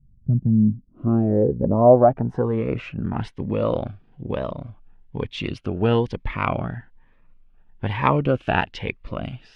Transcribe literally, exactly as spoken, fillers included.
something higher than all reconciliation must the will will, which is the will to power. But how doth that take place?